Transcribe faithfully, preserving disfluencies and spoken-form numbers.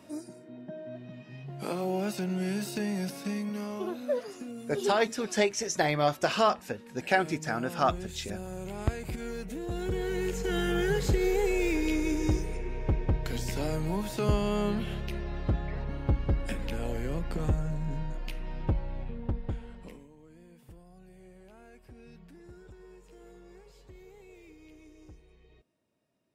I wasn't missing a thing, no. The title takes its name after Hertford, the county town of Hertfordshire. Time moves on, and now you're gone. Oh, if only I could build a machine.